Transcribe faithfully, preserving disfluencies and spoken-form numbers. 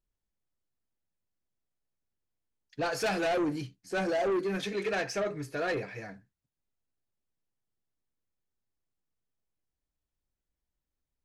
لا سهله قوي دي، سهله قوي دي، انا شكلي كده هكسبك مستريح يعني.